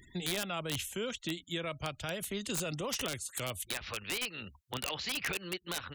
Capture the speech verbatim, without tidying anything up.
in Ehren, aber ich fürchte, Ihrer Partei fehlt es an Durchschlagskraft. Ja, von wegen. Und auch Sie können mitmachen.